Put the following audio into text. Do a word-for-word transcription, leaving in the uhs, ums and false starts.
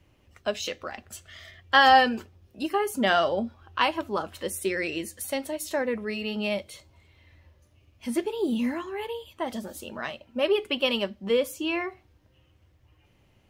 of Shipwrecked. Um, you guys know I have loved this series since I started reading it. Has it been a year already? That doesn't seem right. Maybe at the beginning of this year?